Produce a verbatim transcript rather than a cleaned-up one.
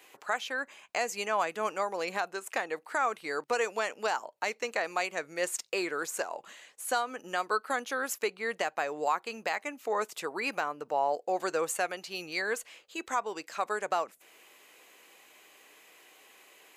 pressure. As you know, I don't normally have this kind of crowd here, but it went well. I think I might have missed eight or so. Some number crunchers figured that by walking back and forth to rebound the ball over those seventeen years, he probably covered about